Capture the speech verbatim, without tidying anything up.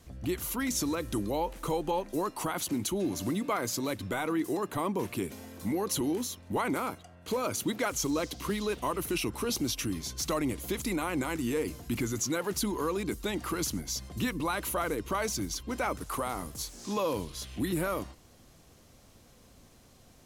Get free select DeWalt, Cobalt, or Craftsman tools when you buy a select battery or combo kit. More tools? Why not? Plus, we've got select pre-lit artificial Christmas trees starting at fifty-nine ninety-eight because it's never too early to think Christmas. Get Black Friday prices without the crowds. Lowe's, we help.